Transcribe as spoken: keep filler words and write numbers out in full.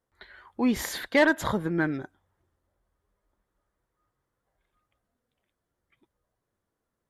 Ur yessefk ara ad txedmem.